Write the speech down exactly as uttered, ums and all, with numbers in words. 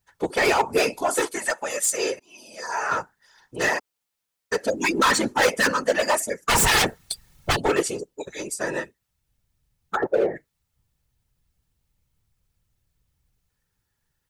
Porque aí alguém com certeza conheceria, né? Ter uma imagem para entrar na delegacia e fazer um boletim de ocorrência, né?